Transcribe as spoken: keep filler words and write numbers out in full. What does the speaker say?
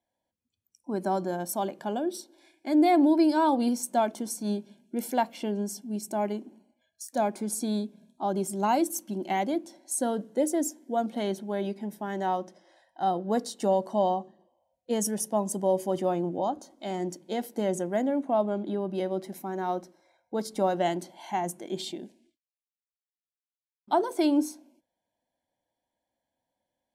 with all the solid colors. And then moving on, we start to see reflections. We started start to see all these lights being added. So this is one place where you can find out uh, which draw call is responsible for drawing what. And if there's a rendering problem, you will be able to find out which draw event has the issue. Other things